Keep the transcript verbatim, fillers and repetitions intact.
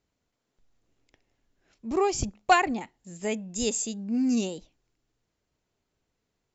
бросить парня за десять дней